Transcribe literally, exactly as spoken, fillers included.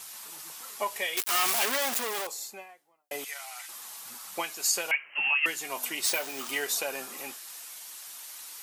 Okay, um, I ran into a little snag when I uh, went to set up the original three seventy gear set in, in